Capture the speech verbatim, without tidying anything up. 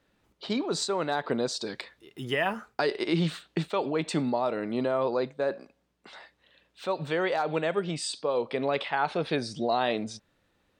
He was so anachronistic. Yeah? I he, he felt way too modern, you know? Like, that felt very... Whenever he spoke, and, like, half of his lines